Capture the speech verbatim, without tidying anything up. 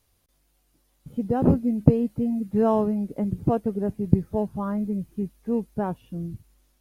He dabbled in painting, drawing, and photography before finding his true passion.